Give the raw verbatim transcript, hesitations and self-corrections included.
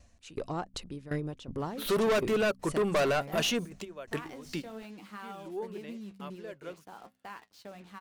सुरुवातीला कुटुंबाला अशी भीती वाटली होती की लोमने आपल्या ड्रग्ज